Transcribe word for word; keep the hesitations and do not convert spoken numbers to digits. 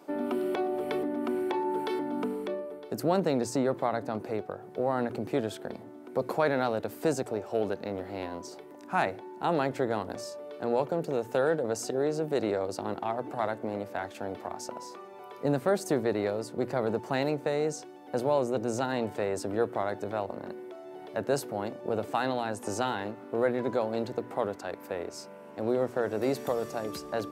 It's one thing to see your product on paper or on a computer screen, but quite another to physically hold it in your hands. Hi, I'm Mike Dragonis, and welcome to the third of a series of videos on our product manufacturing process. In the first two videos, we cover the planning phase as well as the design phase of your product development. At this point, with a finalized design, we're ready to go into the prototype phase, and we refer to these prototypes as